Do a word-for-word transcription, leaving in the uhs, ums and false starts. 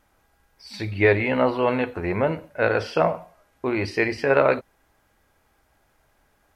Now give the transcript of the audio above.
Seg gar yinaẓuren iqdimen ar ass-a ur yesris ara agaraw.